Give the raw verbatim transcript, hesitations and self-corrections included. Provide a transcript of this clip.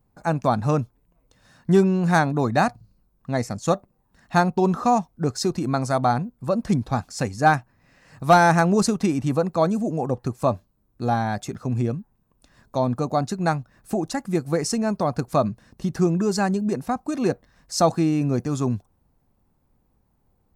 an toàn hơn. Nhưng hàng đổi đát, ngày sản xuất, hàng tồn kho được siêu thị mang ra bán vẫn thỉnh thoảng xảy ra. Và hàng mua siêu thị thì vẫn có những vụ ngộ độc thực phẩm là chuyện không hiếm. Còn cơ quan chức năng phụ trách việc vệ sinh an toàn thực phẩm thì thường đưa ra những biện pháp quyết liệt sau khi người tiêu dùng